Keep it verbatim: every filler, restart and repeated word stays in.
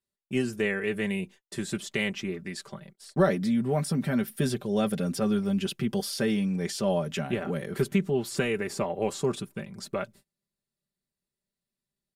is there, if any, to substantiate these claims? Right. You'd want some kind of physical evidence other than just people saying they saw a giant yeah, wave. Because people say they saw all sorts of things, but